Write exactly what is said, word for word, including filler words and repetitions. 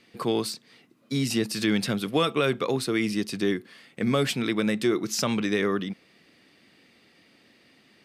course, easier to do in terms of workload, but also easier to do emotionally when they do it with somebody they already